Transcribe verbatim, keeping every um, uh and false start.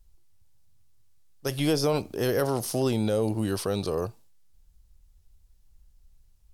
Like, you guys don't ever fully know who your friends are.